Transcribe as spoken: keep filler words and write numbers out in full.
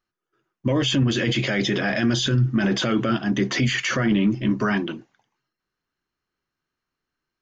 Morrison was educated at Emerson, Manitoba and did teacher training in Brandon.